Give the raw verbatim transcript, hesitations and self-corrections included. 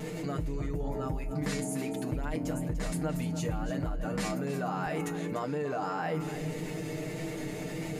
Na do you wanna with me slick tonight? Just let us na bicie, ale nadal mamy light, mamy life.